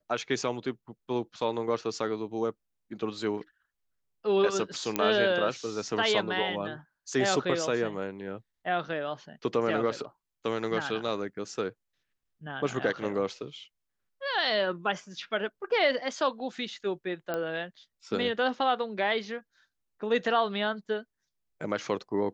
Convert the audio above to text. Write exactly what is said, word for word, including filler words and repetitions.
acho que esse é o motivo pelo que o pessoal não gosta da saga do Boo, é introduziu o, essa personagem, uh, entre aspas, essa versão do Gohan. Sim, é Super Saiyaman, yeah. É horrível, sim. Tu também, não, é gosta, também não gostas não, nada, que eu sei. Não, mas porquê é, é que não gostas? É, vai-se disparar. Porque é, é só goofy estúpido, estás a ver? Sim. Estás a falar de um gajo que literalmente... É mais forte que o